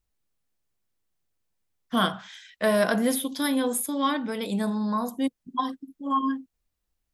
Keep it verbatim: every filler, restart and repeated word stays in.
Ha, e, Adile Sultan Yalısı var. Böyle inanılmaz büyük bir bahçesi var.